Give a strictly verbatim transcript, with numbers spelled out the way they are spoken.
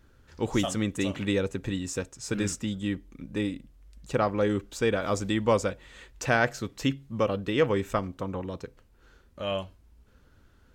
Och skit Sant, som inte är inkluderat i priset. Så mm. det stiger ju, det kravlar ju upp sig där. Alltså det är ju bara så här, tax och tipp, bara det var ju femton dollar typ. Ja.